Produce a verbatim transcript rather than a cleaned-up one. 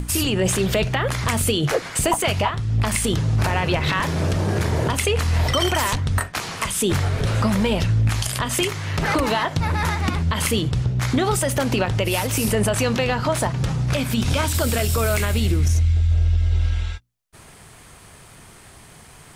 Si desinfecta, así. Se seca, así. Para viajar, así. Comprar, así. Comer, así. Jugar, así. Nuevo cesto antibacterial sin sensación pegajosa. Eficaz contra el coronavirus.